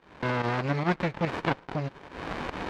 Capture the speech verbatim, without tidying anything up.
nel momento in cui sto con